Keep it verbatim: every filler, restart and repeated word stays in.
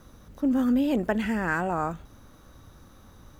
คุณพอไม่เห็นปัญหาเหรอ